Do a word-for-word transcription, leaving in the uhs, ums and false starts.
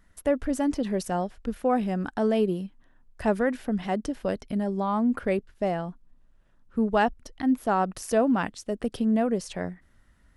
There presented herself before him a lady, covered from head to foot in a long crape veil, who wept and sobbed so much that the king noticed her.